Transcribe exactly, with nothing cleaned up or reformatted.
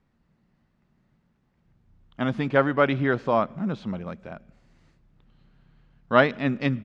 And I think everybody here thought, I know somebody like that. Right? And, and